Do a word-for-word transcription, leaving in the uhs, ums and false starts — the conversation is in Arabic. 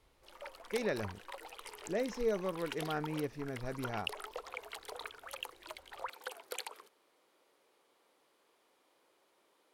قيل له: ليس يضر الإمامية في مذهبها